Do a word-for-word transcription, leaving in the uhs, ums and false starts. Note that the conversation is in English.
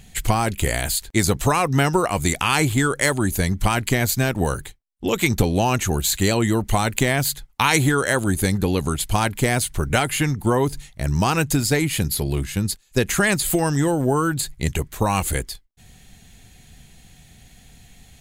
Podcast is a proud member of the I Hear Everything Podcast Network. Looking to launch or scale your podcast? I Hear Everything delivers podcast production, growth, and monetization solutions that transform your words into profit.